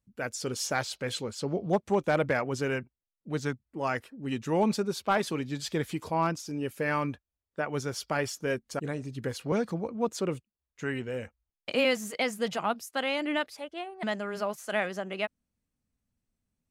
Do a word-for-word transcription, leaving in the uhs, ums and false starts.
that sort of SaaS specialist. So what, what brought that about? Was it a, was it like, were you drawn to the space, or did you just get a few clients and you found that was a space that, uh, you know, you did your best work, or what, what sort of drew you there? It was, is the jobs that I ended up taking and the results that I was ending up